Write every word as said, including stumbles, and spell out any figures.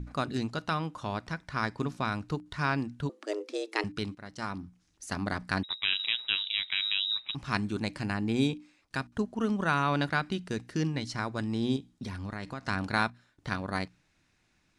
ก่อนอื่นก็ต้องขอทักทายคุณผู้ฟังทุกท่านทุกพื้นที่กันเป็นประจำสำหรับการผ่านอยู่ในขณะนี้กับทุกเรื่องราวนะครับที่เกิดขึ้นในเช้าวันนี้อย่างไรก็ตามครับทางราย